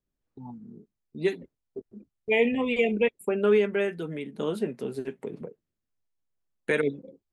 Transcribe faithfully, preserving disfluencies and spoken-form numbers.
Ah, yo- fue en noviembre, fue en noviembre del dos mil dos, entonces, pues bueno. Pero